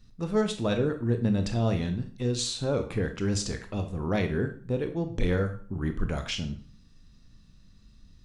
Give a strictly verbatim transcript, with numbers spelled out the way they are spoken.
The first letter, written in Italian, is so characteristic of the writer that it will bear reproduction.